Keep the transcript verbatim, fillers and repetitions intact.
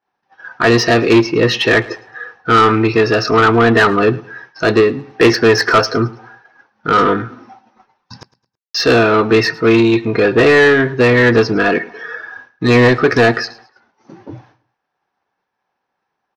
I just have A T S checked um, because that's the one I want to download. So I did basically it's custom. Um, so basically you can go there, there, doesn't matter. And you're going to click next.